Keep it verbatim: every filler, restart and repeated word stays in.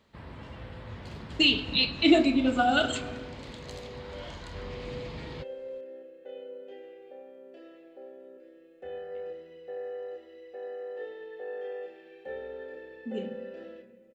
Sí, es lo que quiero saber. Bien.